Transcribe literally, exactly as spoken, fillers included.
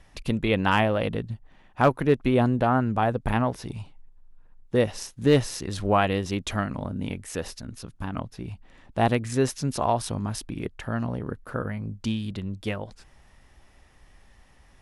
can be annihilated, how could it be undone by the penalty? This, this is what is eternal in the existence of penalty. That existence also must be eternally recurring deed and guilt.